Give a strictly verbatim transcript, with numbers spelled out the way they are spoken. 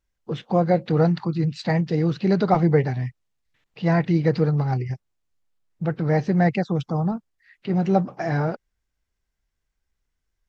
उसको अगर तुरंत कुछ इंस्टेंट चाहिए उसके लिए तो काफी बेटर है कि हाँ ठीक है तुरंत मंगा लिया. बट वैसे मैं क्या सोचता हूँ ना कि मतलब